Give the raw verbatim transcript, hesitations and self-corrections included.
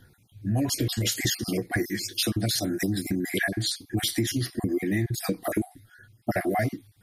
Molts dels mestissos al país són descendents d'immigrants mestissos provinents del Perú, Paraguai